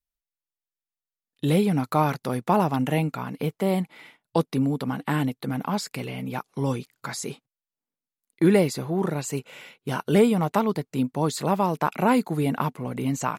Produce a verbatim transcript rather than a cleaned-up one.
Leijona kaartoi palavan renkaan eteen, otti muutaman äänettömän askeleen ja loikkasi. Yleisö hurrasi ja leijona talutettiin pois lavalta raikuvien aplodien saatteesta.